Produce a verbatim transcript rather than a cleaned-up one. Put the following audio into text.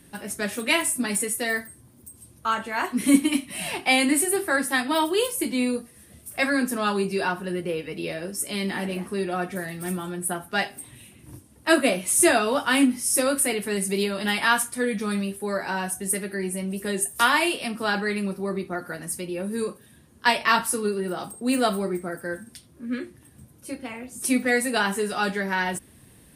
a special guest, my sister, Audra. And this is the first time, well, we used to do, every once in a while we do outfit of the day videos, and I'd include Audra and my mom and stuff, but okay, so I'm so excited for this video, and I asked her to join me for a specific reason, because I am collaborating with Warby Parker in this video, who I absolutely love. We love Warby Parker. Mm-hmm. Two pairs. Two pairs of glasses Audra has.